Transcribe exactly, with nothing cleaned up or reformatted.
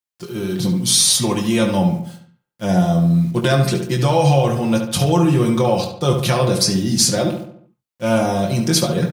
liksom slår igenom um, ordentligt. Idag har hon ett torg och en gata uppkallad efter sig i Israel. Uh, inte i Sverige.